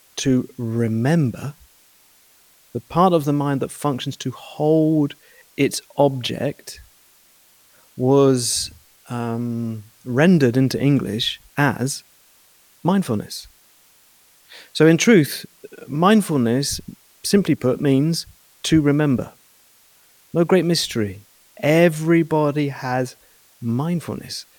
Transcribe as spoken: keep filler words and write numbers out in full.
to remember, the part of the mind that functions to hold its object, was um, rendered into English as mindfulness. So in truth, mindfulness, simply put, means to remember. No great mystery. Everybody has mindfulness.